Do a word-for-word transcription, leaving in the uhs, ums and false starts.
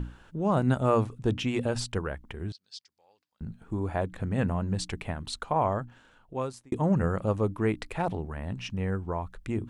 One of the G S directors, Mister Baldwin, who had come in on Mister Camp's car, was the owner of a great cattle ranch near Rock Butte.